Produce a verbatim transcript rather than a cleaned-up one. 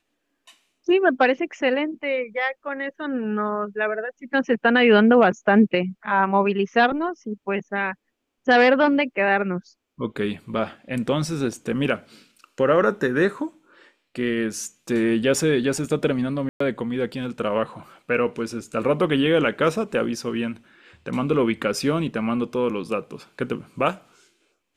Sí, me parece excelente. Ya con eso nos, la verdad sí nos están ayudando bastante a movilizarnos y pues a saber dónde quedarnos. Ok, va. Entonces, este, mira, por ahora te dejo, que este, ya se, ya se está terminando mi hora de comida aquí en el trabajo. Pero pues este, al rato que llegue a la casa te aviso bien. Te mando la ubicación y te mando todos los datos. ¿Qué te va?